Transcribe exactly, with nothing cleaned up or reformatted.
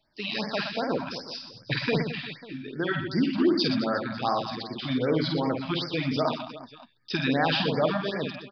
the anti-federalists. There are deep roots in American politics between those who want to push things up to the national government